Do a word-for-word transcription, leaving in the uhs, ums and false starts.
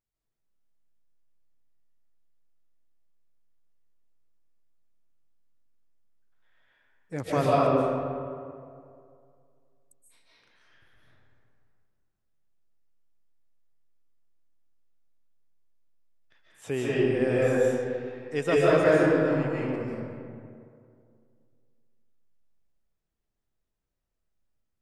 É, É fala. fato. Sí, Sí, es, es, esa esa frase frase a mí me encanta.